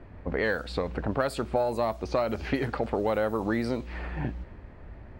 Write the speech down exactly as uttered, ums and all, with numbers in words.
of air. So if the compressor falls off the side of the vehicle for whatever reason,